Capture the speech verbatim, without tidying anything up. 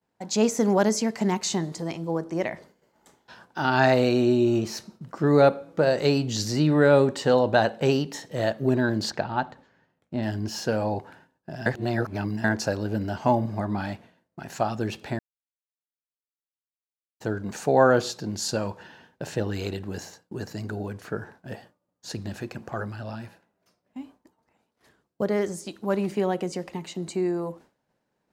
Jason, what is your connection to the Englewood Theater? I grew up uh, age zero till about eight at Winter and Scott. And so uh, parents, I live in the home where my, my father's parents, Third and Forest, and so affiliated with, with Englewood for a significant part of my life. Okay. What is, what do you feel like is your connection to